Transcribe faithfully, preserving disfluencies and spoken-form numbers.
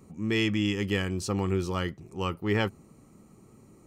maybe, again, someone who's like, look, we have